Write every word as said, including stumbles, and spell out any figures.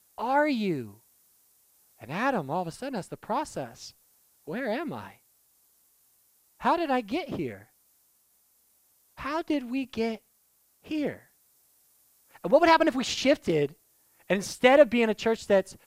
are you? And Adam all of a sudden has to process, where am I? How did I get here? How did we get here? And what would happen if we shifted, and instead of being a church that's